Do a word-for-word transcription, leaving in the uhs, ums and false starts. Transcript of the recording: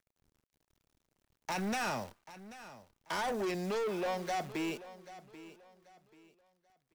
And now, and now, I will no longer be